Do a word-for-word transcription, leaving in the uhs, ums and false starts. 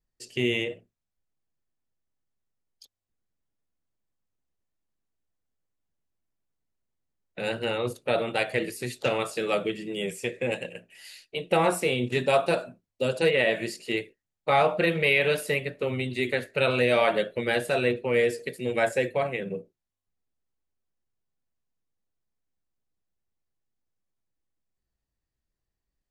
que aham, para não dar aquele sustão assim logo de início. Então, assim, de Dota- Dostoiévski, qual é o primeiro assim que tu me indicas para ler? Olha, começa a ler com esse que tu não vai sair correndo.